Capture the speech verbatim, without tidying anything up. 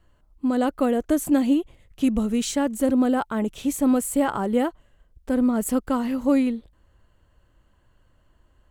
मला कळतच नाही की भविष्यात जर मला आणखी समस्या आल्या तर माझं काय होईल.